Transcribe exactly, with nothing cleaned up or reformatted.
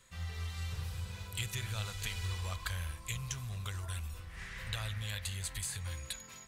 எதிர்காலத்தை உருவாக்க என்றும் உங்களுடன் டால்மியா டிஎஸ்பி சிமெண்ட்.